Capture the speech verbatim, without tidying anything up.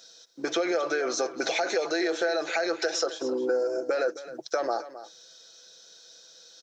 بتواجه قضيه بالظبط، بتحاكي قضيه فعلا، حاجه بتحصل في البلد في المجتمع.